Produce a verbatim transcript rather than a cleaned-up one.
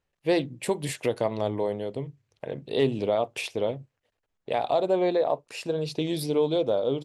Ve çok düşük rakamlarla oynuyordum. Hani elli lira, altmış lira. Ya arada böyle altmış liranın işte yüz lira oluyor da öbür